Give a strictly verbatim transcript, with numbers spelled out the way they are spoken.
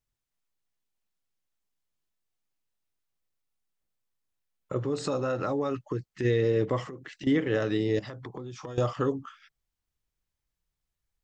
بص، أنا الأول كنت بخرج كتير، يعني أحب كل شوية أخرج.